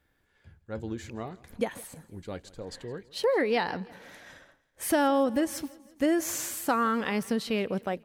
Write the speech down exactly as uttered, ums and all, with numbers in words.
Revolution Rock? Yes. Would you like to tell a story? Sure, yeah. So this this song I associate with like